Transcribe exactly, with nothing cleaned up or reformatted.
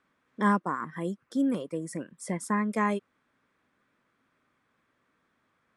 亞爸喺堅尼地城石山街